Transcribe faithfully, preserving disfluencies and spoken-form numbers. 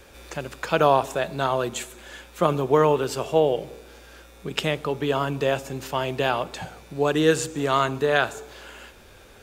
kind of cut off that knowledge from the world as a whole. We can't go beyond death and find out what is beyond death.